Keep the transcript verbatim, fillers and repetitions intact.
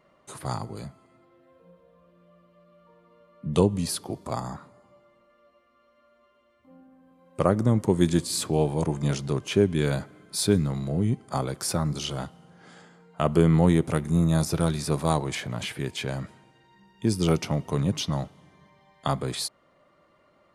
chwały. Do biskupa. Pragnę powiedzieć słowo również do Ciebie, synu mój, Aleksandrze, aby moje pragnienia zrealizowały się na świecie. Jest rzeczą konieczną, abyś